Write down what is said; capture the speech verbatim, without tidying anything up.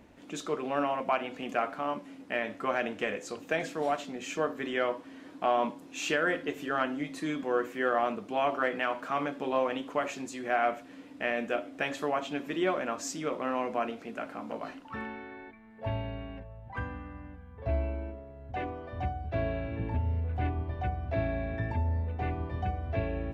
just go to learn auto body and paint dot com and go ahead and get it. So thanks for watching this short video. Um, share it if you're on YouTube or if you're on the blog right now. Comment below any questions you have. And uh, thanks for watching the video, and I'll see you at learn auto body and paint dot com. Bye-bye.